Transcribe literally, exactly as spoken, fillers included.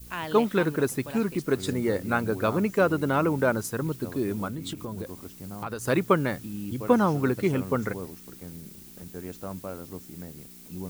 அக்கவுண்ட்ல இருக்கிற செக்யூரிட்டி பிரச்சனையை நாங்க கவனிக்காததுனால உண்டான சிரமத்துக்கு மன்னிச்சுக்கோங்க. அதை சரி பண்ண இப்ப நான் உங்களுக்கு ஹெல்ப் பண்றேன்.